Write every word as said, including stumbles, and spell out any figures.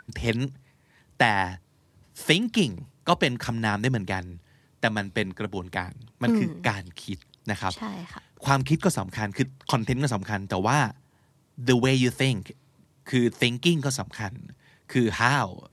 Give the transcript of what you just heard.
tense แต่ thinking ก็เป็นคำนามได้เหมือนกันแต่มันเป็นกระบวนการมันคือการคิดนะครับใช่ค่ะความคิดก็สำคัญคือ content ก็สำคัญแต่ว่า the way you think คือ thinking ก็สำคัญคือ how